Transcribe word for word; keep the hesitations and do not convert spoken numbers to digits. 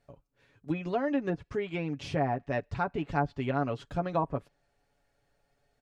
We learned in this pregame chat that Tati Castellanos, coming off of